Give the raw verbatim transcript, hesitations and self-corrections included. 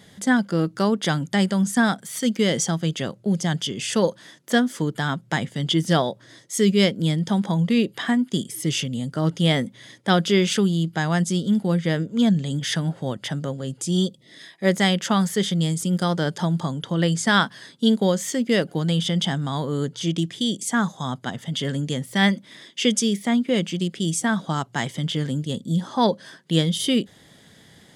价格高涨带动下，四月消费者物价指数增幅达 百分之九， 四月年通膨率攀抵四十年高点，导致数以百万计英国人面临生活成本危机。而在创四十年新高的通膨拖累下，英国四月国内生产毛额 G D P 下滑 百分之零点三， 是继三月 G D P 下滑 百分之零点一 后连续